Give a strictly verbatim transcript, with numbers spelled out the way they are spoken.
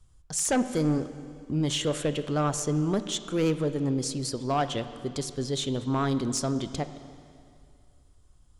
Something, Monsieur Frederick Larsen, much graver than the misuse of logic, the disposition of mind in some detect...